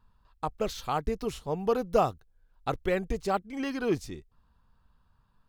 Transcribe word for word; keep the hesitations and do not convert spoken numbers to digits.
আপনার শার্টে তো সম্বরের দাগ আর প্যান্টে চাটনি লেগে রয়েছে।